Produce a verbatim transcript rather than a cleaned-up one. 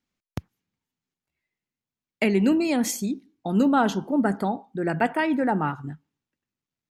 Elle est nommée ainsi en hommage aux combattants de la bataille de la Marne.